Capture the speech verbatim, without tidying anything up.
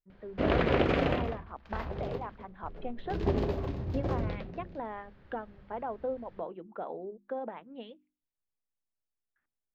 Từ đó hay là hộp bánh để làm thành hộp trang sức. Nhưng mà chắc là cần phải đầu tư một bộ dụng cụ cơ bản nhỉ?